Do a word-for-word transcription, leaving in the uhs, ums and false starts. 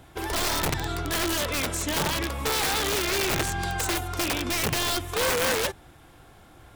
ما بقتش عارفة أعيش، شفتي المدافع